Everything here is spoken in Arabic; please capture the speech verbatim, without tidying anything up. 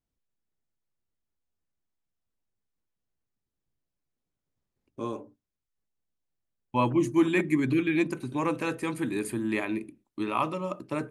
اه. هو بوش بول ليج بيدل ان انت بتتمرن ثلاث ايام في ال... في ال... يعني العضله ثلاث